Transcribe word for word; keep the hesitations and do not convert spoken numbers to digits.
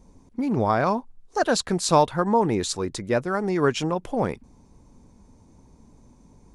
Meanwhile, let us consult harmoniously together on the original point.